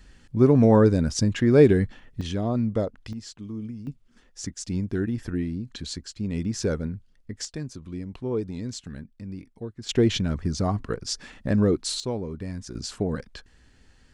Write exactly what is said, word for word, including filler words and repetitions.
Little more than a century later, Jean-Baptiste Lully, sixteen thirty-three to sixteen eighty-seven, extensively employed the instrument in the orchestration of his operas and wrote solo dances for it.